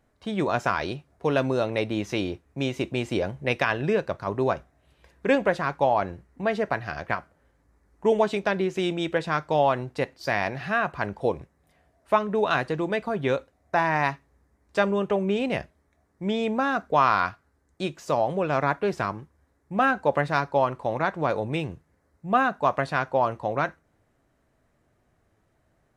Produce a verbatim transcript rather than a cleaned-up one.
ที่อยู่อาศัยพลเมืองใน ดี ซี มีสิทธิ์มีเสียงในการเลือกกับเขาด้วยเรื่องประชากรไม่ใช่ปัญหาครับกรุงวอชิงตันดีซีมีประชากร เจ็ดแสนห้าพัน คนฟังดูอาจจะดูไม่ค่อยเยอะแต่จำนวนตรงนี้เนี่ยมีมากกว่าอีกสองมลรัฐด้วยซ้ำมากกว่าประชากรของรัฐไวโอมิงมากกว่าประชากรของรัฐ